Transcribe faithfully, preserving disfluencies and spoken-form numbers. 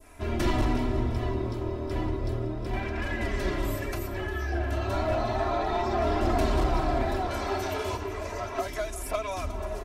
Alright guys, settle up.